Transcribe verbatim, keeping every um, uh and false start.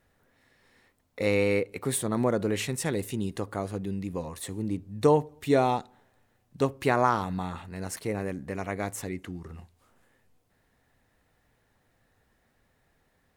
e, e questo amore adolescenziale è finito a causa di un divorzio, quindi doppia, doppia lama nella schiena del, della ragazza di turno.